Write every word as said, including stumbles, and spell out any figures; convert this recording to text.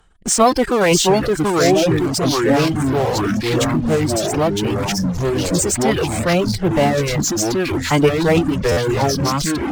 Small decoration Small decorations of ground floor, which composed his lodging, consisted of framed herbariums and engravings of old masters.